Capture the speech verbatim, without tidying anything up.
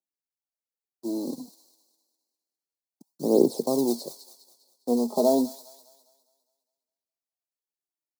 うん。だから一番あれですよ。その課題